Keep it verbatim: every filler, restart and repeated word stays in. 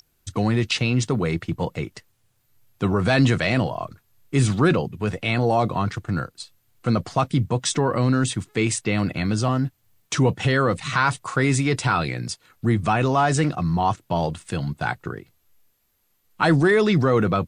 was going to change the way people ate. The revenge of analog is riddled with analog entrepreneurs, from the plucky bookstore owners who faced down Amazon to a pair of half-crazy Italians revitalizing a mothballed film factory. I rarely wrote about